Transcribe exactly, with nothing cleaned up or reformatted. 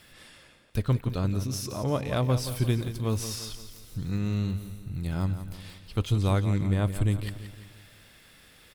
Der kommt gut an. Das ist aber eher was für den etwas, mh, ja, ich würde schon sagen, mehr für den